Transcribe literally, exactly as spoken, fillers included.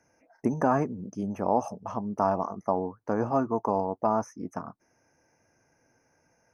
點解唔見咗紅磡大環道對開嗰個巴士站